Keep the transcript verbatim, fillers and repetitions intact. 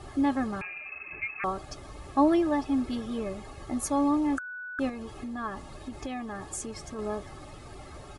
Never mind, I thought. Only let him be here, and so long as here he cannot, he dare not cease to love.